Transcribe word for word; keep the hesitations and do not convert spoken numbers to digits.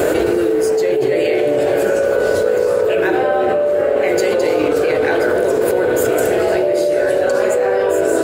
includes J J um, and J J, yeah, I was looking forward to seeing him play this year. I know he's